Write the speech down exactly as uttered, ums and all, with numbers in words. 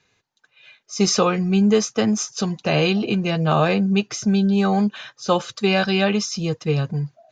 Sie sollen mindestens zum Teil in der neuen Mixminion-Software realisiert werden.